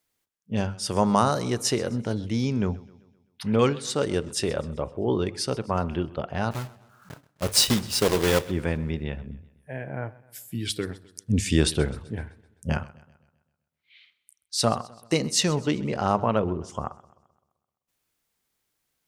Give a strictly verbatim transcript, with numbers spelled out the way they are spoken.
Ja, så hvor meget irriterer den dig lige nu? nul, så irriterer den dig overhovedet ikke, så er det bare en lyd, der er der. Og ti, så er du ved at blive vanvittig af den. Ja, fire stykker. En fire stykker. Ja. Ja. Så den teori, vi arbejder ud fra,